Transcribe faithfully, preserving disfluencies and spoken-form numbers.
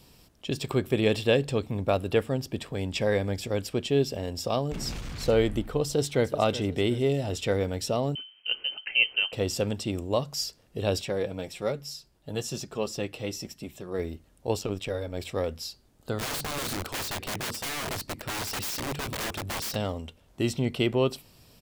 Just a quick video today talking about the difference between Cherry-M X Red switches and silence. So the Corsair Strobe R G B here has Cherry-M X silence. K seventy Lux, it has Cherry-M X Reds. And this is a Corsair K sixty-three, also with Cherry-M X Reds. The reason I'm using Corsair keyboards now is because they seem to have altered their sound. These new keyboards